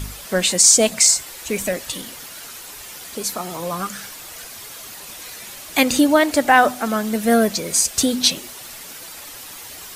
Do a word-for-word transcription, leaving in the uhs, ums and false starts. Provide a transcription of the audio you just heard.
verses six through thirteen. Please follow along. And he went about among the villages, teaching.